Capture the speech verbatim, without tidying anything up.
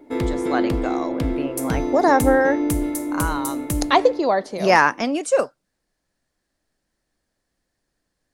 just letting go and being like, whatever. Um, I think you are too. Yeah, and you too.